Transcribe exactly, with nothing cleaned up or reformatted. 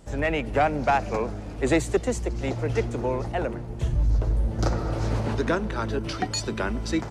In any gun battle is a statistically predictable element. The gun cutter treats the gun as a